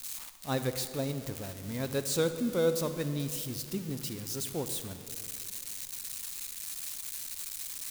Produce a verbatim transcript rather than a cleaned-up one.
I've explained to Vladimir that certain birds are beneath his dignity as a sportsman.